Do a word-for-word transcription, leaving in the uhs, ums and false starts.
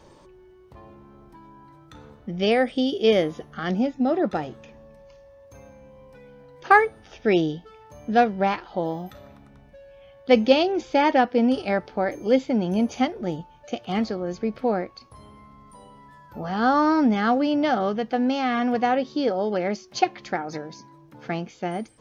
There he is on his motorbike. Part three. The Rat Hole. The gang sat up in the airport listening intently to Angela's report. Well, now we know that the man without a heel wears check trousers, Frank said.